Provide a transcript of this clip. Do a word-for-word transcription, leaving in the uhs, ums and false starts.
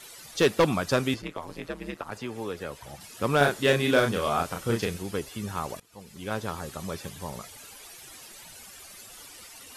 即係都唔係真 V C 講先，真 V C 打招呼嘅時候講。咁咧 Yanny Leung就話特區政府被天下圍攻，而家就係咁嘅情況啦。